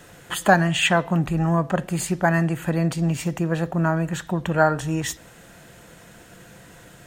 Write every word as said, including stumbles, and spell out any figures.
No obstant això, continua participant en diferents iniciatives econòmiques, culturals i històriques.